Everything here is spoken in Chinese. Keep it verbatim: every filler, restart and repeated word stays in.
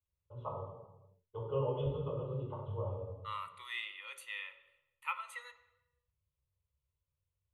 很少有割肉面是真的自己擀出来的。啊，对，而且他们现在